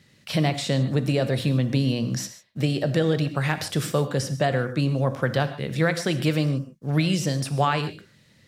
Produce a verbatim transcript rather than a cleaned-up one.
connection with the other human beings, the ability perhaps to focus better, be more productive. You're actually giving reasons why